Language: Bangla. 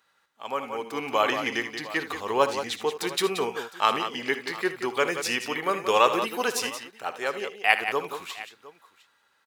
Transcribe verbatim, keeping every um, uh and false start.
আমার নতুন বাড়ির ইলেকট্রিকের ঘরোয়া জিনিসপত্রের জন্য আমি ইলেকট্রিকের দোকানে যে পরিমাণ দরাদরি করেছি তাতে আমি একদম খুশি।